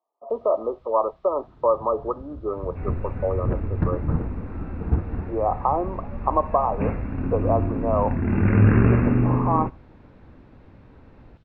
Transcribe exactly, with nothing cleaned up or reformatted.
I think that makes a lot of sense, but Mike, what are you doing with your portfolio in this situation? Yeah, I'm I'm a buyer, because as we know, it's impossible